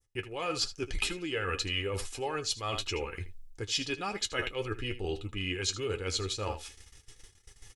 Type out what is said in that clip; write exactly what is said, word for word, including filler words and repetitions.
It was the peculiarity of Florence Mountjoy that she did not expect other people to be as good as herself.